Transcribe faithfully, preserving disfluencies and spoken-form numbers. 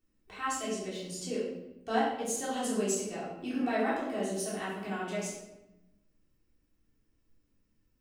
past exhibitions too, but it still has a ways to go. You can buy replicas of some African objects